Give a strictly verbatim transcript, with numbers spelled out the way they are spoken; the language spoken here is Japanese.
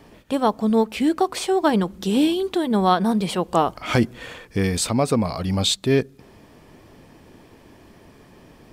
ではこの嗅覚障害の原因というのは何でしょうか。はい、えー、様々ありまして、